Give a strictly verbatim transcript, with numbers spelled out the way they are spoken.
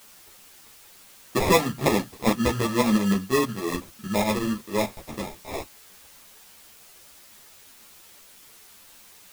The subject of number one on the Billboard Modern Rock Chart.